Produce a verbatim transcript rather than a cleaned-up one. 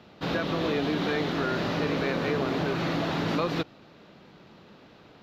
Definitely a new thing for Eddie Van Halen, because most of